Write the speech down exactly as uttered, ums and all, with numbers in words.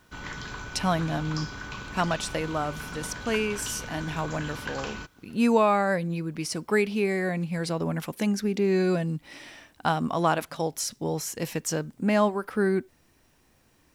telling them how much they love this place and how wonderful you are, and you would be so great here, and here's all the wonderful things we do. And um, a lot of cults will, if it's a male recruit,